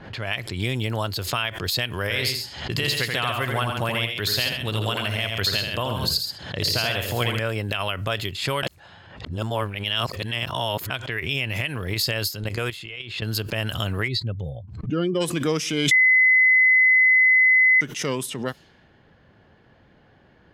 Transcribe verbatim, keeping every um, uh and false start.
contract. The union wants a five percent raise. The district offered one point eight percent with a one point five percent bonus. They cite a forty million dollars budget short. In the morning now, Doctor Ian Henry says the negotiations have been unreasonable. During those negotiations, chose to rep-